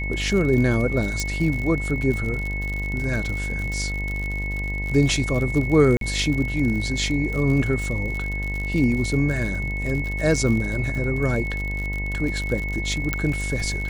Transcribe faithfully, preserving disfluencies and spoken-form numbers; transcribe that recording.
But surely now at last he would forgive her that offense. Then she thought of the words she would use as she owned her fault. He was a man, and as a man had a right to expect that she would confess it.